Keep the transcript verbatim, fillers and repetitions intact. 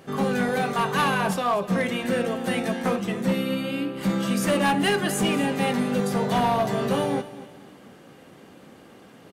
Corner of my eye, I saw a pretty little thing approaching me. She said, I've never seen a man who looks so all alone.